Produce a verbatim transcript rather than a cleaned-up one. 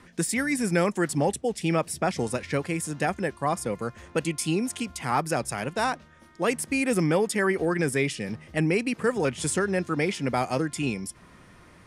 The series is known for its multiple team-up specials that showcase a definite crossover, but do teams keep tabs outside of that? Lightspeed is a military organization and may be privileged to certain information about other teams,